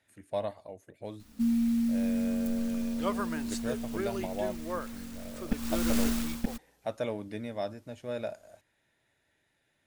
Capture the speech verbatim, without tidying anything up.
في الفرح أو في الحزن. آآ Governments that ذكرياتنا كلّها really مع do بعض work for the good حتى of the لو people. حتى لو الدنيا بعدتنا شوية لأ